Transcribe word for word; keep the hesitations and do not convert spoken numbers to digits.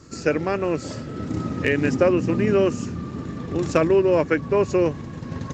Hermanos en Estados Unidos, un saludo afectuoso